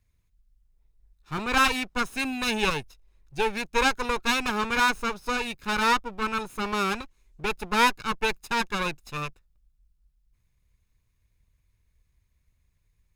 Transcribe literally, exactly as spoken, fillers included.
हमरा ई पसिन्न नहि अछि जे वितरक लोकनि हमरा सबसँ ई खराप बनल सामान बेचबाक अपेक्षा करैत छथि।